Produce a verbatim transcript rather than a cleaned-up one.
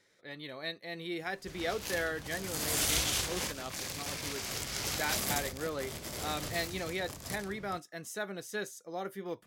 And, you know, and, and he had to be out there genuinely. The game was close enough. It's not like he was stat padding, really. Um, and, you know, he had ten rebounds and seven assists. A lot of people have